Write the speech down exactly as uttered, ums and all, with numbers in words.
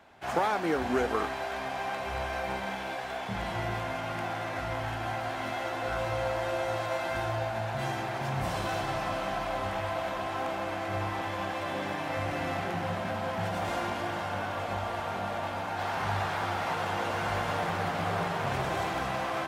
Crimea River.